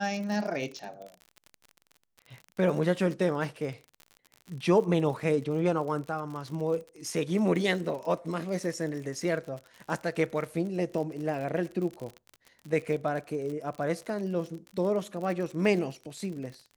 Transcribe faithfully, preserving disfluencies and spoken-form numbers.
vaina recha, weón. Pero muchachos, el tema es que yo me enojé, yo ya no aguantaba más, mo- seguí muriendo ot- más veces en el desierto, hasta que por fin le, tomé- le agarré el truco de que para que aparezcan los, todos los caballos menos posibles,